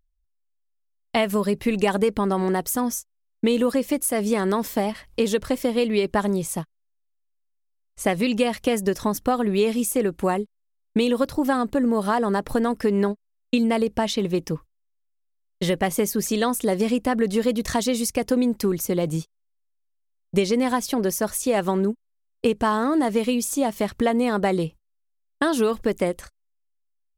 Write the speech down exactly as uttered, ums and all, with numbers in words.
Ève aurait pu le garder pendant mon absence, mais il aurait fait de sa vie un enfer et je préférais lui épargner ça. Sa vulgaire caisse de transport lui hérissait le poil, mais il retrouva un peu le moral en apprenant que non, il n'allait pas chez le veto. Je passais sous silence la véritable durée du trajet jusqu'à Tomintoul, cela dit. Des générations de sorciers avant nous, et pas un n'avait réussi à faire planer un balai. Un jour peut-être.